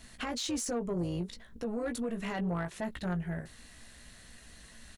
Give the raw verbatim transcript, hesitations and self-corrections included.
Had she so believed, the words would have had more effect on her.